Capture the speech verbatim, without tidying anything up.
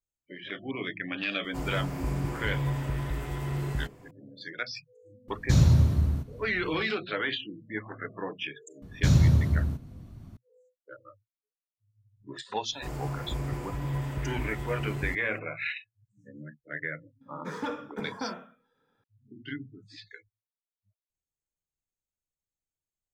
Estoy seguro de que mañana vendrá mi mujer. Me hace gracia. ¿Por qué? Oí, oír otra vez sus viejos reproches, como decía tu hija. Tu esposa evoca sus recuerdos. Tus recuerdos de guerra, de nuestra guerra. Ah, un triunfo fiscal.